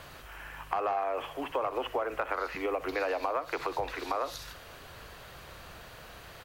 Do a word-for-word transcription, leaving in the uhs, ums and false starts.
A las, justo a las dos cuarenta se recibió la primera llamada, que fue confirmada.